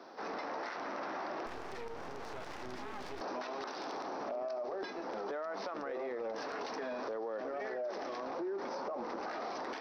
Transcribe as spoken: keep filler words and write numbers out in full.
There are some right here. There were.